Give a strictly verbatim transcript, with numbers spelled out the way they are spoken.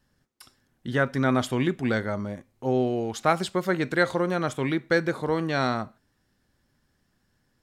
για την αναστολή που λέγαμε. Ο Στάθης που έφαγε τρία χρόνια αναστολή, πέντε χρόνια